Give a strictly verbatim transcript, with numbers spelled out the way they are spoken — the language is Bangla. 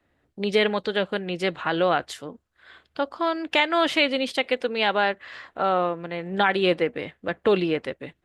নিজের মতো যখন নিজে ভালো আছো, তখন কেন সেই জিনিসটাকে তুমি আবার আহ, মানে নাড়িয়ে দেবে বা টলিয়ে দেবে?